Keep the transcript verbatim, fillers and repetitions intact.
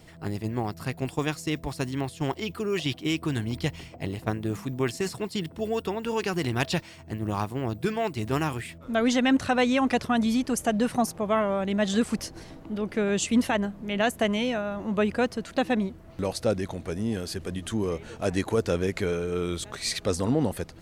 Un événement très controversé pour sa dimension écologique et économique. Les fans de football cesseront-ils pour autant de regarder les matchs ? Nous leur avons demandé dans la rue. Bah oui, j'ai même travaillé en quatre-vingt-dix-huit au Stade de France pour voir les matchs de foot. Donc euh, je suis une fan. Mais là, cette année, euh, on boycotte toute la famille. Leur stade et compagnie, c'est pas du tout euh, adéquat avec euh, ce qui se passe dans le monde en fait.